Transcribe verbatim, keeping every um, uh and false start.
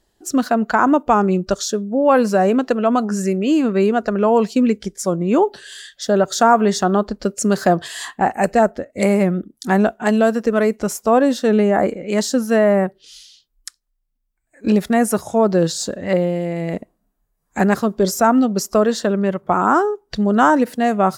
עצמכם כמה פעמים, תחשבו על זה, האם אתם לא מגזימים, ואם אתם לא הולכים לקיצוניות, של עכשיו לשנות את עצמכם. את יודעת, אני, אני לא יודעת אם ראית את הסטורי שלי, יש איזה, לפני איזה חודש, אנחנו פרסמנו בסטורי של מרפאה, תמונה לפני ואחרי,